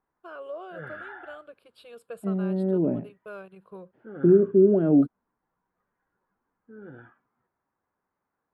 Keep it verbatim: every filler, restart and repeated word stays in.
Falou, eu tô lembrando que tinha os personagens de É, Todo Mundo ué. em Pânico. Um um é o